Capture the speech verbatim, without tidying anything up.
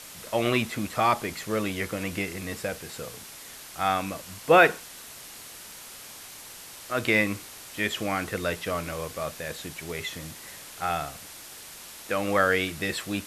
only two topics really you're going to get in this episode. Um, but again, just wanted to let y'all know about that situation. Uh, don't worry, this week